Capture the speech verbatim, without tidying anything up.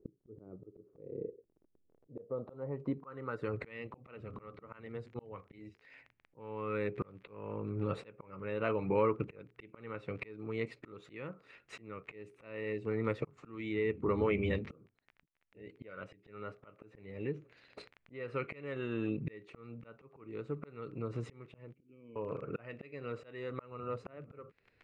O sea, porque fue... De pronto no es el tipo de animación que ve en comparación con otros animes como One Piece. O de pronto, no sé, pongámosle Dragon Ball, cualquier tipo de animación que es muy explosiva, sino que esta es una animación fluida de puro movimiento. eh, Y ahora sí tiene unas partes geniales. Y eso que en el, de hecho, un dato curioso, pues no, no sé si mucha gente lo, la gente que no se ha leído el manga no lo sabe, pero